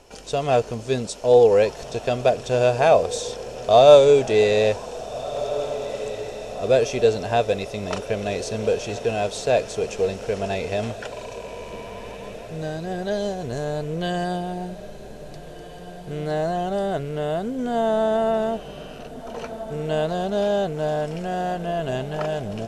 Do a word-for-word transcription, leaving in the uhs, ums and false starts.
Somehow convince Ulrich to come back to her house. Oh dear. I bet she doesn't have anything that incriminates him, but she's going to have sex, which will incriminate him. Na na na na na. Na na na na. Na na na na na na na na.